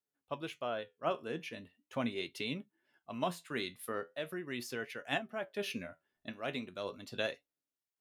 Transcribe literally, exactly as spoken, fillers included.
Published by Routledge in twenty eighteen, a must-read for every researcher and practitioner in writing development today.